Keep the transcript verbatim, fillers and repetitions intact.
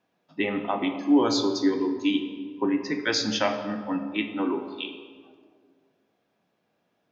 dem Abitur Soziologie, Politikwissenschaften und Ethnologie.